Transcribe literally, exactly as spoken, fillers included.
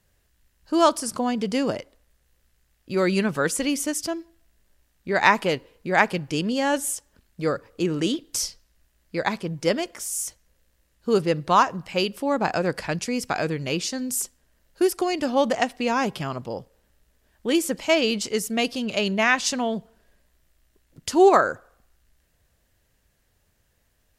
Who else is going to do it? Your university system? Your acad- your academias? Your elite? Your academics? Who have been bought and paid for by other countries, by other nations? Who's going to hold the F B I accountable? Lisa Page is making a national tour.